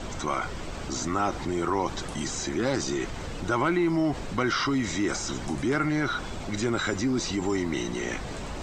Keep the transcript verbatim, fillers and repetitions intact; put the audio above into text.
Знатный род и связи давали ему большой вес в губерниях, где находилось его имение.